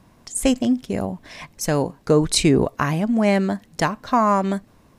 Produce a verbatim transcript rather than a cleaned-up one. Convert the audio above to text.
say thank you. So go to I am Whim dot com